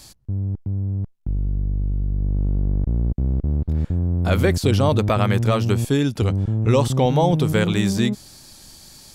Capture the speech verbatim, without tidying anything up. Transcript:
Avec ce genre de paramétrage de filtre, lorsqu'on monte vers les aigus,